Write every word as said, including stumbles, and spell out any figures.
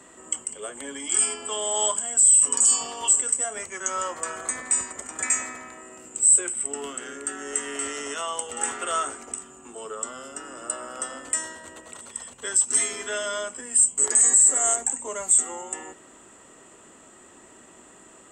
El angelito Jesús que te alegraba se fue a otra morada. Respira tristeza tu corazón.